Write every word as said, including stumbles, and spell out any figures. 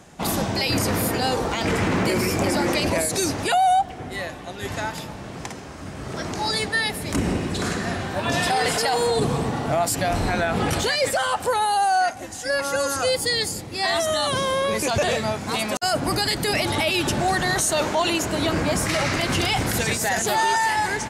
For Blazer Flow, and this yeah, is our game of Scoop. Yo! Yeah, I'm Lukash. I'm Ollie Murphy. Yeah. Charlie Chelford. Oscar, hello. Chase Opera! Social Scooters! Yeah. This is our game of, game of uh, we're gonna do it in age order, so Ollie's the youngest little midget. So he's seven.